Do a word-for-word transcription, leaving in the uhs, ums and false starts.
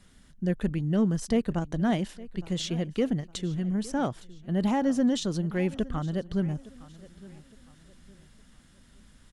There could be no mistake about the knife, because she had given it to him herself, and had had his initials engraved upon it at Plymouth.